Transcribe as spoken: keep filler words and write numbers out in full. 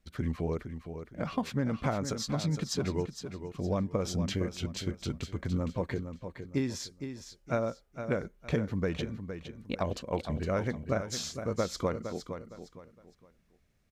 putting forward, putting forward a half a million pounds. That's not inconsiderable for one person to to to to, to put in their pocket. Is is uh, no, came from Beijing. From Beijing. Yeah. Ultimately, I think that's that's quite that's quite.